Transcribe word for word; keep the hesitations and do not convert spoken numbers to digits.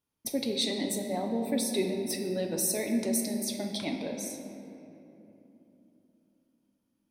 Transportation is available for students who live a certain distance from campus.